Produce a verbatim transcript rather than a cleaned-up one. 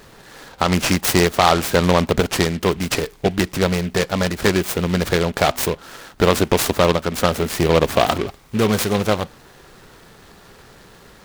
amicizie false al novanta per cento, dice obiettivamente a me di Fedez non me ne frega un cazzo, però se posso fare una canzone a San Siro vado a farla. Dove secondo te ha fatto